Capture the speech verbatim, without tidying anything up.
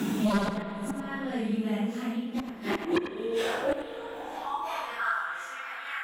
มากเลยดีแลนด์ไทย